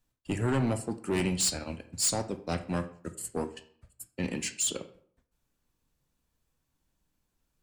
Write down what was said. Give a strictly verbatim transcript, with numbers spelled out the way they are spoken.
He heard a muffled grating sound and saw the black mark prick forked an inch or so.